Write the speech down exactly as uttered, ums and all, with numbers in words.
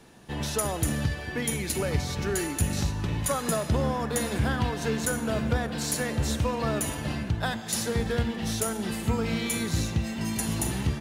On Beasley streets, from the boarding houses and the bedsits full of accidents and fleas.